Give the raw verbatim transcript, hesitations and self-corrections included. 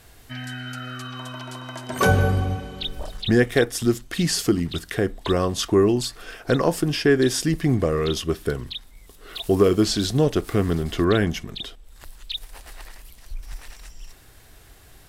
Meerkats live peacefully with Cape ground squirrels and often share their sleeping burrows with them, although this is not a permanent arrangement.